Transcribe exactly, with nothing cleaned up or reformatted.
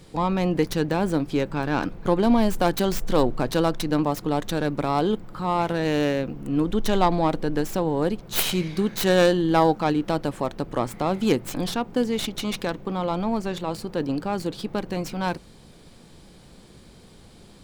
Oameni decedează în fiecare an. Problema este acel stroke, acel accident vascular cerebral care nu duce la moarte deseori, ci duce la o calitate foarte proastă a vieții. În șaptezeci și cinci chiar până la nouăzeci la sută din cazuri, hipertensiunea